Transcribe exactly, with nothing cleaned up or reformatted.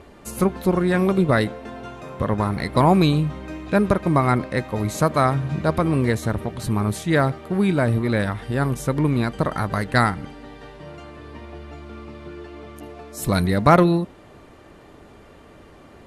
struktur yang lebih baik, perubahan ekonomi, dan perkembangan ekowisata dapat menggeser fokus manusia ke wilayah-wilayah yang sebelumnya terabaikan. Selandia Baru